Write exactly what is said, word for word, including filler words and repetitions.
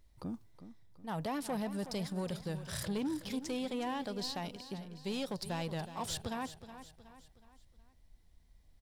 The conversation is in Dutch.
Nou, daarvoor hebben we tegenwoordig de Glim-criteria. Dat is een wereldwijde afspraak.